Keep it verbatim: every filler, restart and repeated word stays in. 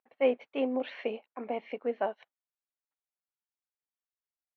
ac ddeud dim wrthi am beth ddigwyddodd.